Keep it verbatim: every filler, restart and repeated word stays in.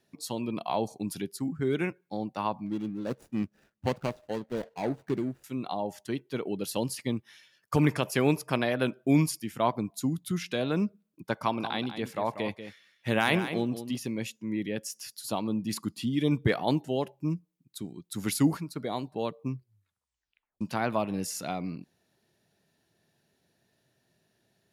sondern auch unsere Zuhörer. Und da haben wir in der letzten Podcast-Folge aufgerufen, auf Twitter oder sonstigen Kommunikationskanälen uns die Fragen zuzustellen. Da kamen einige, einige Fragen Frage herein, herein und, und diese möchten wir jetzt zusammen diskutieren, beantworten, zu, zu versuchen zu beantworten. Zum Teil waren es ähm,